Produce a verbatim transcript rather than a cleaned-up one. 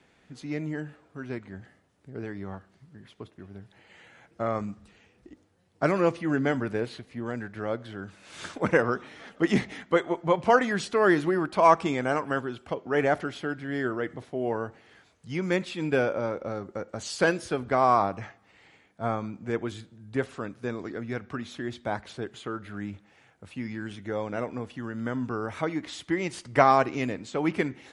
Is he in here? Where's Edgar? There, there you are. You're supposed to be over there. Um, I don't know if you remember this, if you were under drugs or whatever, but you, but, but part of your story is we were talking, and I don't remember if it was po- right after surgery or right before. You mentioned a, a, a sense of God um, that was different than you had a pretty serious back surgery a few years ago, and I don't know if you remember how you experienced God in it. And so we can